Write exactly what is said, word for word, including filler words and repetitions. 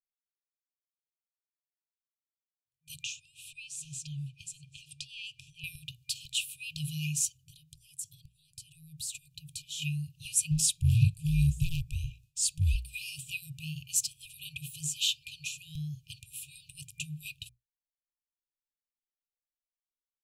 The TrueFreeze system is an F D A-cleared, touch-free device that ablates unwanted or obstructive tissue using spray cryotherapy. Spray cryotherapy is delivered under physician control and performed with direct